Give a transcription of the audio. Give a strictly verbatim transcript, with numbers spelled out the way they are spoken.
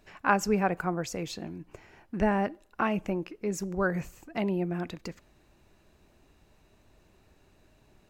as we had a conversation that I think is worth any amount of difficulty.